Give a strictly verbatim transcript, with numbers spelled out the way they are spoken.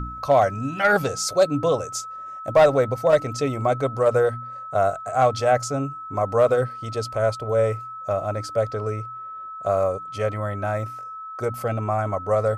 car, nervous, sweating bullets. And by the way, before I continue, my good brother, uh, Al Jackson, my brother, he just passed away uh, unexpectedly, uh, January ninth. Good friend of mine, my brother.